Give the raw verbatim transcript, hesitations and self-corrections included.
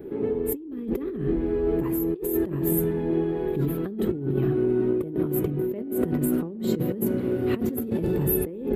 »Sieh mal da, was ist das?« rief Antonia, denn aus dem Fenster des Raumschiffes hatte sie etwas